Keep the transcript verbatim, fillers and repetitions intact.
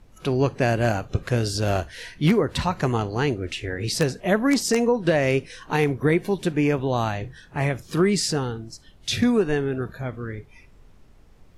to look that up because uh, you are talking my language here. He says, every single day I am grateful to be alive. I have three sons, two of them in recovery.